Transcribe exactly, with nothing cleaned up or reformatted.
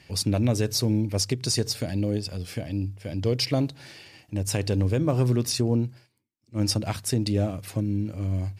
Auseinandersetzung, was gibt es jetzt für ein neues, also für ein, für ein Deutschland in der Zeit der Novemberrevolution neunzehnhundertachtzehn, die ja von äh,